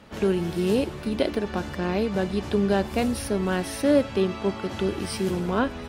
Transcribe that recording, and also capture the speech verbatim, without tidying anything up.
dua puluh ringgit tidak terpakai bagi tunggakan semasa tempoh ketua isi rumah